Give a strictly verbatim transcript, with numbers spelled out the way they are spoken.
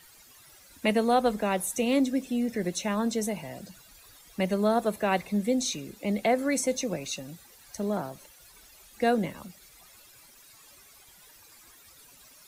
May the love of God stand with you through the challenges ahead. May the love of God convince you in every situation to love. Go now.